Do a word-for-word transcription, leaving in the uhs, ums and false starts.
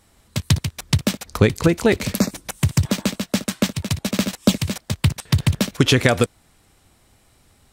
Click, click, click. We check out the